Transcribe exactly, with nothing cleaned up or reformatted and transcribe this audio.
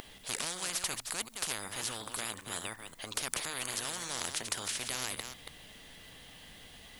He always took good care of his old grandmother and kept her in his own lodge until she died.